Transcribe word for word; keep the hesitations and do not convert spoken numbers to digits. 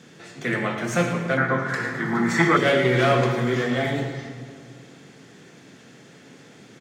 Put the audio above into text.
queremos alcanzar. Por tanto, el municipio acá liderado por Camila Yáñez